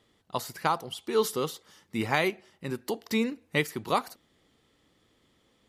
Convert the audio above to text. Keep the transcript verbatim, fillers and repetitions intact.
als het gaat om speelsters die hij in de top tien heeft gebracht